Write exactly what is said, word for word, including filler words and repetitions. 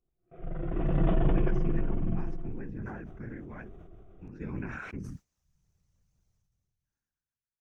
Comer así de lo más convencional, pero igual funciona.